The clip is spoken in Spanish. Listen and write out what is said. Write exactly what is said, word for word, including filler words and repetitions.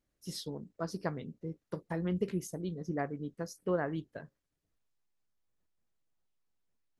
Sí, son básicamente totalmente cristalinas y la arenita es doradita.